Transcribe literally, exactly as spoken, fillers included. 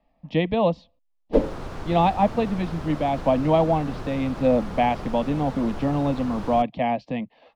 Jay Billis. You know, I, I played Division three basketball. I knew I wanted to stay into basketball. Didn't know if it was journalism or broadcasting.